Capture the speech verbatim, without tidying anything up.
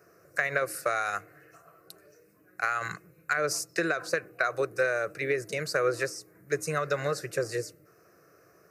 kind of uh, um, I was still upset about the previous game, so I was just blitzing out the mouse, which was just